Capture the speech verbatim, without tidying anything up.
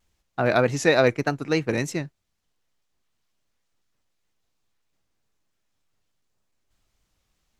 A ver, a ver si se, a ver qué tanto es la diferencia.